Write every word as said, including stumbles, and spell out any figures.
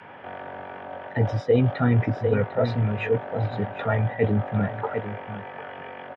At the same time people were passing on short passes at time heading for Mac.